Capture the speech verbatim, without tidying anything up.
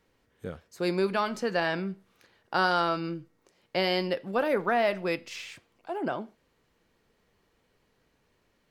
Yeah. So we moved on to them. Um, and what I read, which, I don't know.